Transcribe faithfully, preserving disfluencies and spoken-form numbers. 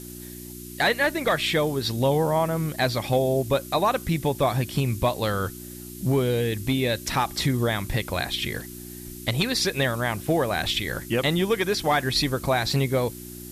I, I think our show was lower on him as a whole, but a lot of people thought Hakeem Butler would be a top two round pick last year. And he was sitting there in round four last year. Yep. And you look at this wide receiver class and you go,